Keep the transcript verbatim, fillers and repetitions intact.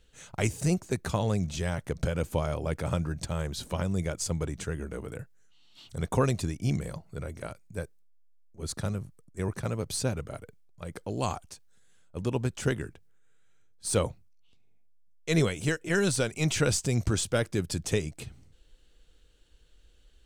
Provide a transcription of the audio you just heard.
I think that calling Jack a pedophile like a hundred times finally got somebody triggered over there. And according to the email that I got, that was kind of, they were kind of upset about it, like a lot, a little bit triggered. So anyway, here, here is an interesting perspective to take.